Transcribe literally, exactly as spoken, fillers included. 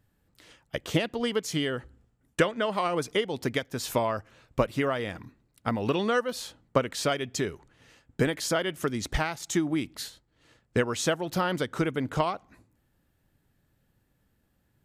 I can't believe it's here. Don't know how I was able to get this far, but here I am. I'm a little nervous, but excited too. Been excited for these past two weeks. There were several times I could have been caught,